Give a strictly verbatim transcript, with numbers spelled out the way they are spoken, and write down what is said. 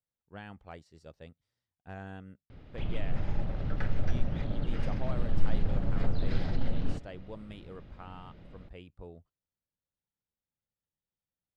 round places, I think. Um, but yeah, you, you need to hire a table apparently, and you need to stay one metre apart from people.